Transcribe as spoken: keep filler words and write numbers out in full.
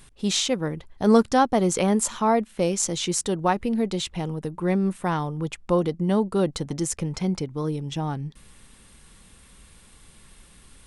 He shivered and looked up at his aunt's hard face as she stood wiping her dishpan with a grim frown which boded no good to the discontented William John.